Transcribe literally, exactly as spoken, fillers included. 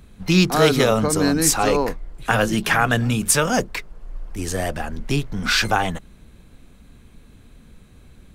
Dietrich also, und so ein Zeug. So. Aber sie kamen nie zurück. Diese Banditenschweine.